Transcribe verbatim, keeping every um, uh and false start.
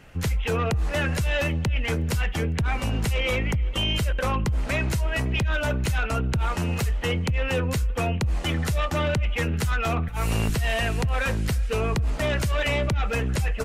Cioccolati ne faccio cambiare vestito, mi muove piano piano, там сидели гуртом, тихо вечер заново, там де море цветов, де горе бабы скачут.